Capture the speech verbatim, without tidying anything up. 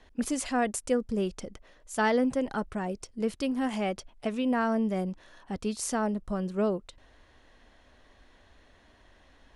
Missus Heard still plaited, silent and upright, lifting her head every now and then at each sound upon the road.